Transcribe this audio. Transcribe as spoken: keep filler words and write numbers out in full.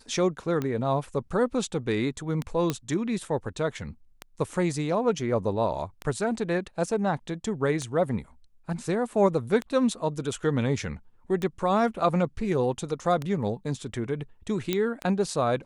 showed clearly enough the purpose to be to impose duties for protection, the phraseology of the law presented it as enacted to raise revenue, and therefore the victims of the discrimination were deprived of an appeal to the tribunal instituted to hear and decide